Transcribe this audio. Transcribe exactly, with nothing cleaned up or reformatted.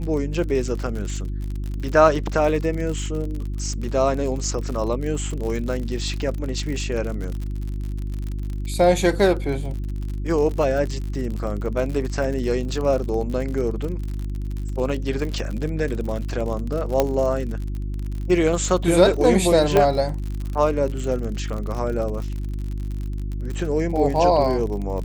boyunca base atamıyorsun. Bir daha iptal edemiyorsun. Bir daha hani onu satın alamıyorsun. Oyundan girişik yapman hiçbir işe yaramıyor. Sen şaka yapıyorsun. Yo, bayağı ciddiyim kanka. Ben de bir tane yayıncı vardı, ondan gördüm. Sonra girdim kendim denedim antrenmanda. Vallahi aynı. Giriyorsun satıyorsun oyun boyunca. Hala. Hala düzelmemiş kanka, hala var. Bütün oyun boyunca Oha. duruyor bu muhabbet.